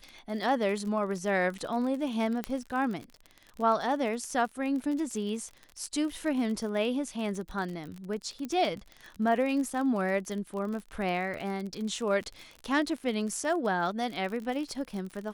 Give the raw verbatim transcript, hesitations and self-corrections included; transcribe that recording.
and others more reserved only the hem of his garment, while others, suffering from disease, stooped for him to lay his hands upon them, which he did, muttering some words in form of prayer, and, in short, counterfeiting so well that everybody took him for the